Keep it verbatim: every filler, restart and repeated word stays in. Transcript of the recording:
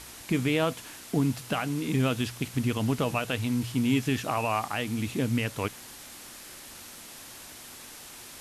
gewährt und dann, also spricht mit ihrer Mutter weiterhin Chinesisch, aber eigentlich mehr Deutsch.